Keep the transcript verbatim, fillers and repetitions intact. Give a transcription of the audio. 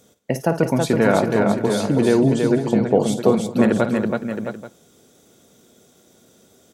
È stato considerato un possibile uso del composto nelle batterie.